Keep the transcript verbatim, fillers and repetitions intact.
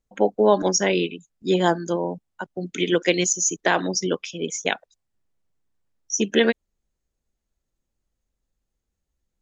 a poco vamos a ir llegando a cumplir lo que necesitamos y lo que deseamos. Simplemente